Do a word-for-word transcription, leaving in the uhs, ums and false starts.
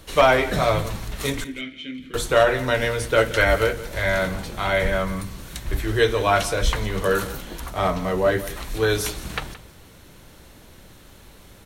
By um, introduction for starting, my name is Doug Babbitt, and I am, if you hear the last session, you heard um, my wife Liz